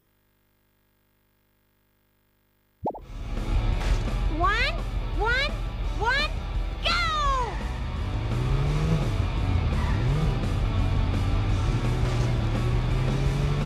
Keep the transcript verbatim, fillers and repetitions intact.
One, one, one, go!